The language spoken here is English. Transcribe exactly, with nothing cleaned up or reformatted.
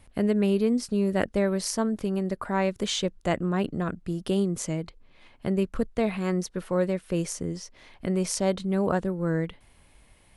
And the maidens knew that there was something in the cry of the ship that might not be gainsaid. And they put their hands before their faces, and they said no other word.